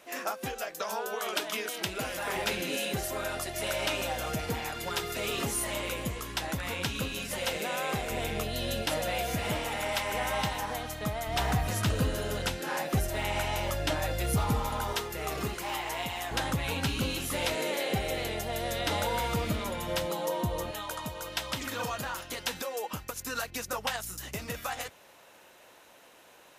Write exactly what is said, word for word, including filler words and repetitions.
I feel like the whole world against me. Like I leave this world today, I don't have one thing to say. Life ain't easy. Life ain't easy. Life ain't fair. Life is good. Life is bad. Life is all that we have. Life ain't easy. Oh no, no. You know I knock at the door, but still I get no answers. And if I had